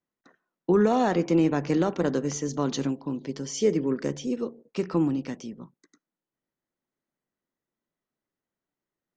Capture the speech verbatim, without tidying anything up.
Ulloa riteneva che l'opera dovesse svolgere un compito sia divulgativo che comunicativo.